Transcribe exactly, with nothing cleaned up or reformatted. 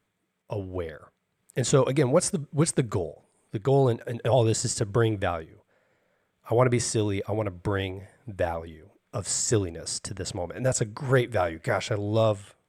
aware. And so again, what's the what's the goal? The goal in, in all this is to bring value. I want to be silly. I want to bring value of silliness to this moment. And that's a great value. Gosh, I love